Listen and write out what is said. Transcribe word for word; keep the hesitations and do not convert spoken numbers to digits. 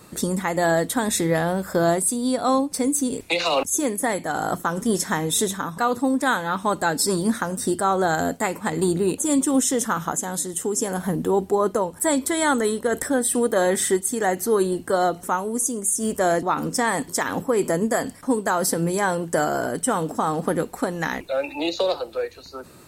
平台的创始人和 C E O 陈琦，你好。现在的房地产市场高通胀，然后导致银行提高了贷款利率，建筑市场好像是出现了很多波动。在这样的一个特殊的时期来做一个房屋信息的网站、展会等等，碰到什么样的状况或者困难？呃，您说的很对，就是